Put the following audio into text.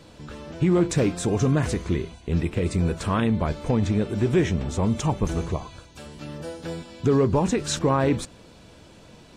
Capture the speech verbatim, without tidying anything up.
He rotates automatically, indicating the time by pointing at the divisions on top of the clock. The robotic scribes